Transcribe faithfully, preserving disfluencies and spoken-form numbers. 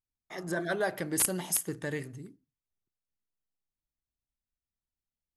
واحد زي ما قال لك كان بيستنى حصة التاريخ دي.